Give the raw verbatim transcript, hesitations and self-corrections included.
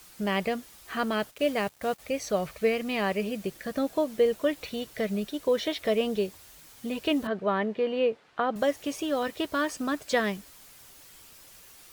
Madam, हम आपके laptop के सॉफ़्टवेयर में आ रही दिक्कतों को बिल्कुल ठीक करने की कोशिश करेंगे, लेकिन भगवान के लिए आप बस किसी और के पास मत जाएँ।